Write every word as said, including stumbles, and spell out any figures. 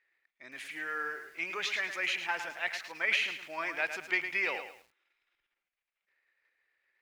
And if your English translation has an exclamation point, that's a big deal.